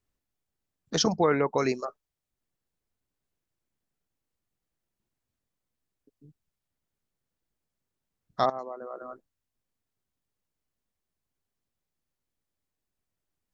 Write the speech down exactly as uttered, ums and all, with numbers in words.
Es un pueblo, Colima. Ah, vale, vale, vale.